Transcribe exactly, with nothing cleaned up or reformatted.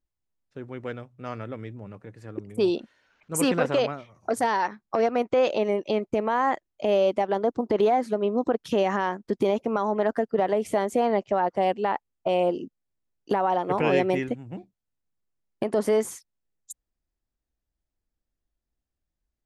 Soy muy bueno. No, no es lo mismo, no creo que sea lo mismo. Sí, No, sí, porque las porque, armas, o sea, obviamente en el en tema eh, de hablando de puntería es lo mismo porque, ajá, tú tienes que más o menos calcular la distancia en la que va a caer la, el- la bala, el ¿no? proyectil. Obviamente. Ujú. Entonces,